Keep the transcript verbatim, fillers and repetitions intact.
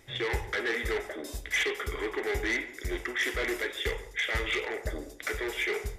Analyse en cours. Choc recommandé. Ne touchez pas le patient. Charge en cours. Attention.